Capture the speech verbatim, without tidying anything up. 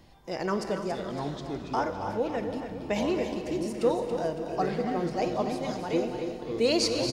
announce कर दिया announce कर दिया और वो लड़की पहली लड़की थी जो ओलंपिक ब्रॉन्ज लाई और उसने हमारे देश के